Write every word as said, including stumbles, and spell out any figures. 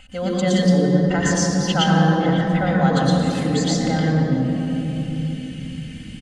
The old gentleman passes the child and the paralyzed figure set down in